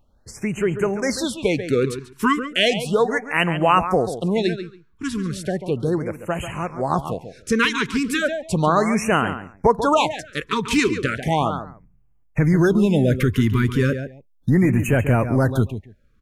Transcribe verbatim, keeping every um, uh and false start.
featuring delicious baked goods, fruit, eggs, yogurt, and waffles. And really, who doesn't want to start their day with a fresh, hot waffle? Tonight, La Quinta, tomorrow you shine. Book direct at L Q dot com. Have you ridden an electric e-bike yet? You need to check out Electric.